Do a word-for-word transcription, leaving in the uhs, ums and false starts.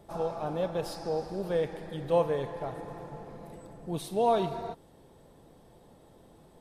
a nebesko uvek i doveka. U svoj